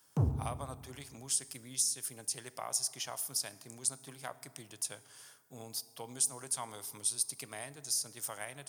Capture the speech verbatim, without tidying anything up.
Aber natürlich muss eine gewisse finanzielle Basis geschaffen sein, die muss natürlich abgebildet sein. Und da müssen alle zusammenhelfen. Also das ist die Gemeinde, das sind die Vereine,